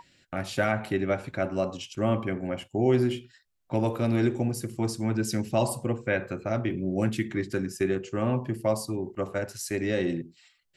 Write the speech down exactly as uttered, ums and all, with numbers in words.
achar que ele vai ficar do lado de Trump em algumas coisas, colocando ele como se fosse, vamos dizer assim, um falso profeta, sabe? O anticristo ali seria Trump, o falso profeta seria ele.